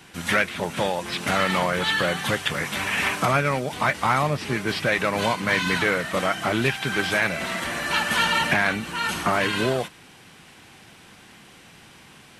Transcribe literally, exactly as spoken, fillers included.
Dreadful thoughts, paranoia spread quickly. And I don't know, I, I honestly to this day don't know what made me do it, but I, I lifted the Zenith and I walked